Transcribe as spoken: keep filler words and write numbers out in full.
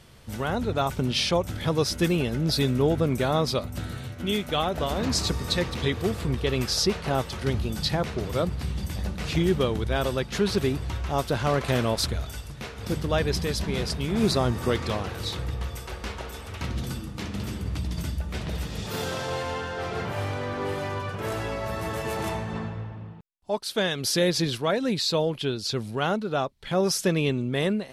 Rounded up and shot Palestinians in northern Gaza. New guidelines to protect people from getting sick after drinking tap water. And Cuba without electricity after Hurricane Oscar. With the latest S B S News, I'm Greg Dyett. Oxfam says Israeli soldiers have rounded up Palestinian men